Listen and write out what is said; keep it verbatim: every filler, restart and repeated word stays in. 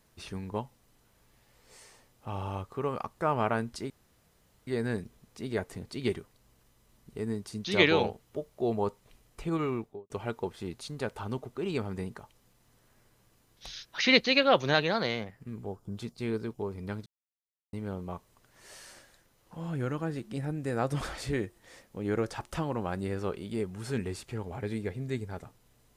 쉬운 거? 아, 그럼 아까 말한 찌개는 찌개 같은 찌개류. 얘는 진짜 찌개류? 뭐 볶고 뭐 태울고 또 할 거 없이 진짜 다 넣고 끓이기만 하면 되니까. 확실히 찌개가 무난하긴 하네. 음, 뭐 김치찌개도 있고 된장찌개 아니면 막 어, 여러 가지 있긴 한데 나도 사실 뭐 여러 잡탕으로 많이 해서 이게 무슨 레시피라고 말해주기가 힘들긴 하다.